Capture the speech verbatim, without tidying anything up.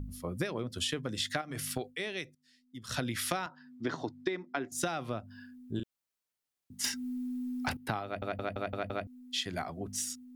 זה, רואים אותו יושב בלשכה המפוארת, עם חליפה וחותם על צו, אתה של הערוץ